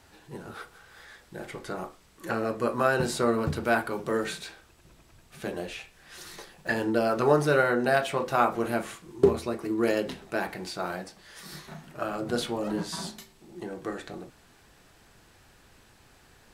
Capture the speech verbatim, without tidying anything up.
you know, natural top. Uh, but mine is sort of a tobacco burst finish. And uh, the ones that are natural top would have most likely red back and sides. Uh, this one is, you know, burst on the